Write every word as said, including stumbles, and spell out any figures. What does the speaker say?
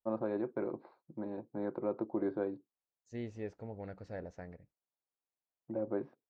no lo sabía yo, pero me, me dio otro dato curioso ahí. Sí, sí, es como una cosa de la sangre. Vea pues.